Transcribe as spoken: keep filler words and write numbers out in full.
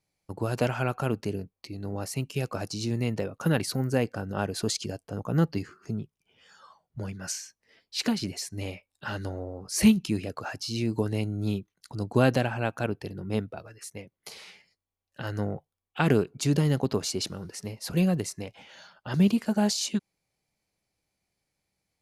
グアダラハラカルテルっていうのはせんきゅうひゃくはちじゅうねんだいはかなり存在感のある組織だったのかなというふうに思います。しかしですね、あの、せんきゅうひゃくはちじゅうごねんにこのグアダラハラカルテルのメンバーがですね、あの、ある重大なことをしてしまうんですね。それがですね、アメリカ合衆